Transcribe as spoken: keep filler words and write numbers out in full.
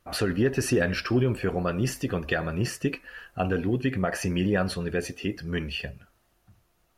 absolvierte sie ein Studium für Romanistik und Germanistik an der Ludwig-Maximilians-Universität München.